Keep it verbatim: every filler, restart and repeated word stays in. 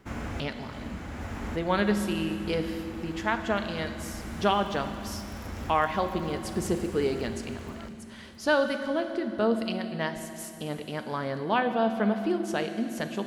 antlion. They wanted to see if the trapjaw ant's jaw jumps are helping it specifically against antlions. So they collected both ant nests and antlion larvae from a field site in central